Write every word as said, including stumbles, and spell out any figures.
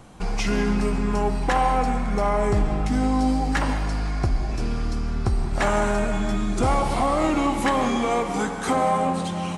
Dreamed of nobody like you, and I've heard of a love that comes